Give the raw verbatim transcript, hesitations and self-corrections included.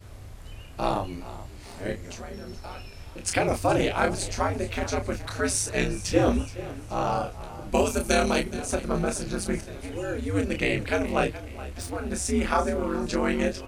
Um, it's kind of funny. I was trying to catch up with Chris and Tim. Uh, both of them, I sent them a message this week. Where are you in the game? Kind of like, just wanted to see how they were enjoying it.